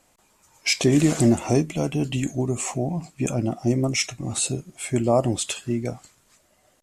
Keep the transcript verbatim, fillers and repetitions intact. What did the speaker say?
Stell dir eine Halbleiterdiode vor wie eine Einbahnstraße für Ladungsträger.